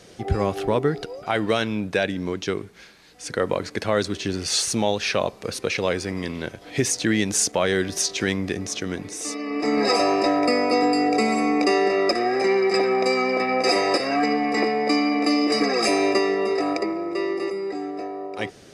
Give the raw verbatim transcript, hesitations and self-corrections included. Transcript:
Peter Robert. I run Daddy Mojo Cigar Box Guitars, which is a small shop uh, specializing in uh, history-inspired stringed instruments. I